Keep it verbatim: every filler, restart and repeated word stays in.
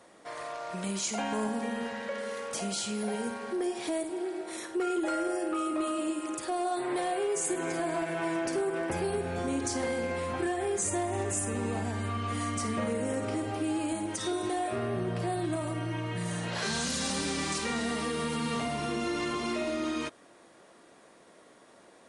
ในชั่วโมงที่ชีวิตไม่เห็นไม่เหลือไม่มีทางไหนสักทางทุกทิศในใจไร้แสงสว่างจะเหลือแค่เพียงเท่านั้นแค่ลมหายใจ